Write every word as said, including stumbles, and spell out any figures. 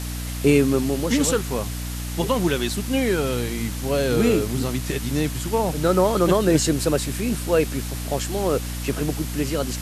Et moi, moi, Une seule fois. Pourtant, vous l'avez soutenu, euh, il pourrait euh, oui. vous inviter à dîner plus souvent. Non, non, non, non, mais ça m'a suffi une fois. Et puis, franchement, euh, j'ai pris beaucoup de plaisir à discuter.